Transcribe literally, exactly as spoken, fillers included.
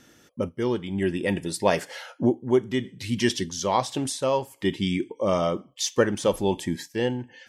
ability near the end of his life. What, what did he just exhaust himself? Did he uh, spread himself a little too thin?